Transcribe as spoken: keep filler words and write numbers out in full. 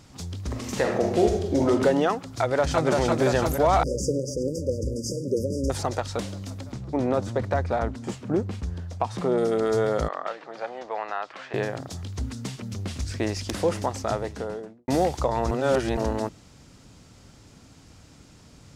C'était un concours où le gagnant avait la chance de jouer une deuxième fois. neuf cents personnes. Notre spectacle a le plus plu parce que avec mes amis, bon, on a touché euh, ce qu'il faut, je pense, avec euh, l'humour. Quand on nage, on